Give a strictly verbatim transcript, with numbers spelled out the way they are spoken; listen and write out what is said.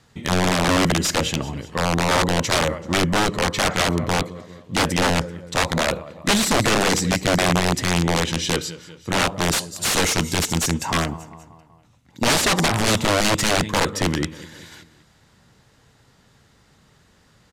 and we're going to leave a discussion on it, or we're all going to try to read a book or a chapter of a book, get together, talk about it. These are some good ways that you can be maintaining relationships throughout this social distancing time. Now let's talk about how you can maintain productivity.